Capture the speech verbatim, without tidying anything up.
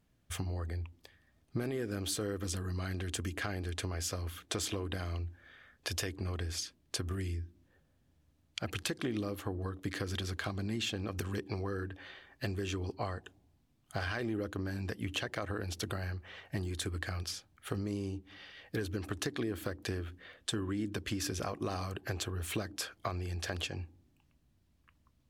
from Morgan. Many of them serve as a reminder to be kinder to myself, to slow down, to take notice, to breathe. I particularly love her work because it is a combination of the written word and visual art. I highly recommend that you check out her Instagram and YouTube accounts. For me, it has been particularly effective to read the pieces out loud and to reflect on the intention.